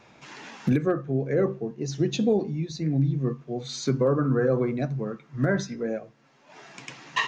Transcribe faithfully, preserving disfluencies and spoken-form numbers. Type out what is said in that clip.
Liverpool Airport is reachable using Liverpool's suburban railway network, Merseyrail.